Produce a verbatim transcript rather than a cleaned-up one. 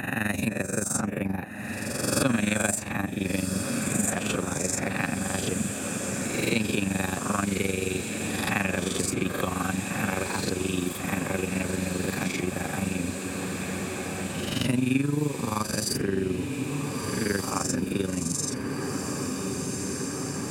uh, it is something that so many of us can't even conceptualize. I can't imagine thinking that one day Canada would just be gone and I would have to leave and I would never know the country that I knew. Can you walk us through your thoughts and feelings